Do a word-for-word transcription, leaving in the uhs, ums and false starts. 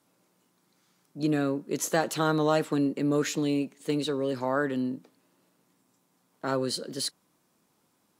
you know, it's that time of life when emotionally things are really hard, and I was just